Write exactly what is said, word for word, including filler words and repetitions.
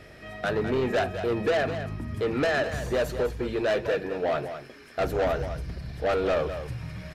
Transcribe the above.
And it means that in them, in man, they are supposed to be united in one, as one, one love.